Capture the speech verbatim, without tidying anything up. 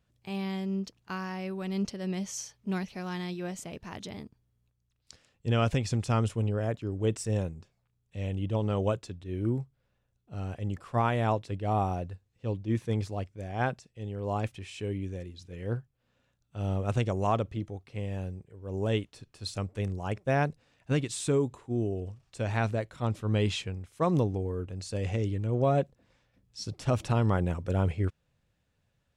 and I went into the Miss North Carolina U S A pageant. You know, I think sometimes when you're at your wit's end and you don't know what to do, uh, and you cry out to God, He'll do things like that in your life to show you that He's there. Uh, I think a lot of people can relate to something like that. I think it's so cool to have that confirmation from the Lord and say, hey, you know what? It's a tough time right now, but I'm here.